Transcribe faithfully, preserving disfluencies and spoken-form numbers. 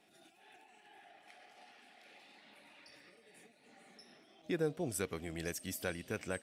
Jeden punkt zapewnił mielecki Stali Tetlak,